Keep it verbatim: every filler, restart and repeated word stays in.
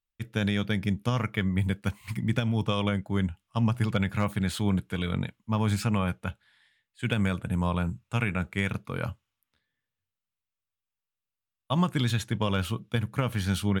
itseäni jotenkin tarkemmin, että mitä muuta olen kuin ammatiltani graafinen suunnittelija, niin mä voisin sanoa, että sydämeltäni mä olen tarinan kertoja. Ammatillisesti mä olen tehnyt graafisen